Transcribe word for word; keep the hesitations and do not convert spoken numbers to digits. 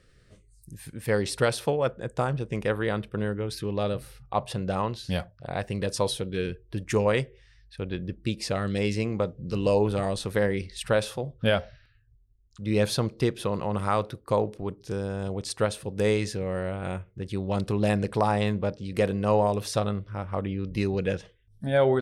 very stressful at, at times. I think every entrepreneur goes through a lot of ups and downs. Yeah, I think that's also the the joy. So the, the peaks are amazing, but the lows are also very stressful. Yeah. Do you have some tips on, on how to cope with uh, with stressful days, or uh, that you want to land a client but you get a no all of a sudden? How how do you deal with that? Yeah, we're